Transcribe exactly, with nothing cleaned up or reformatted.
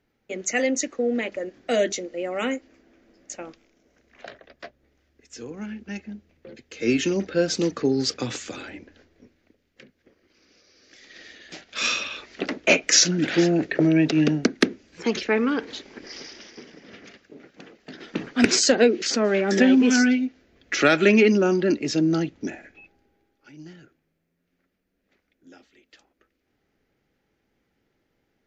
And tell him to call Megan urgently, all right? Ta. It's all right, Megan. Occasional personal calls are fine. Excellent work, Meridian. Thank you very much. I'm so sorry I made this... Don't worry. Travelling in London is a nightmare. I know. Lovely top.